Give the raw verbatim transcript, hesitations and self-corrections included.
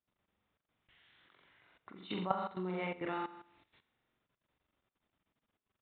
включи басту моя игра